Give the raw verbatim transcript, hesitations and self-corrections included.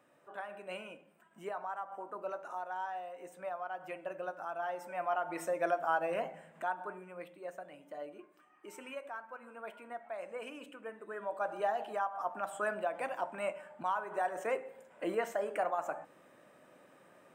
उठाएं कि नहीं ये हमारा फ़ोटो गलत आ रहा है, इसमें हमारा जेंडर गलत आ रहा है, इसमें हमारा विषय गलत आ रहे हैं। कानपुर यूनिवर्सिटी ऐसा नहीं चाहेगी। इसलिए कानपुर यूनिवर्सिटी ने पहले ही स्टूडेंट को ये मौका दिया है कि आप अपना स्वयं जाकर अपने महाविद्यालय से ये सही करवा सकते।